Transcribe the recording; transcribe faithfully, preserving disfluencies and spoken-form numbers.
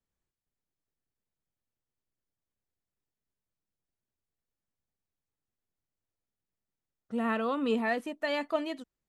Claro, mi hija a ver si está allá escondida.